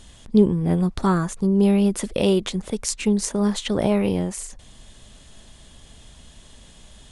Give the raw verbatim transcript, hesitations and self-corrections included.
Newton and Laplace need myriads of age and thick-strewn celestial areas.